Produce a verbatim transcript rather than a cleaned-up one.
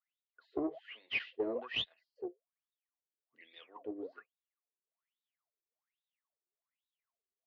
Son chien de chasse. Numéro douze.